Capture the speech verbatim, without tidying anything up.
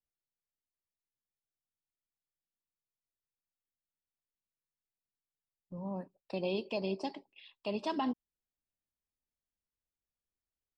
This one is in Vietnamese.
Đúng rồi, cái đấy cái đấy chắc cái đấy chắc ban